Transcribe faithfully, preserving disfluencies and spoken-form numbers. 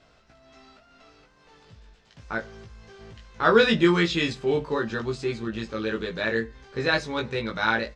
I I really do wish his full court dribble sticks were just a little bit better, because that's one thing about it.